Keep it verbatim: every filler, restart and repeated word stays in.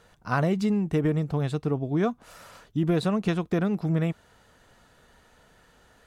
안혜진 대변인 통해서 들어보고요. 이 부에서는 계속되는 국민의힘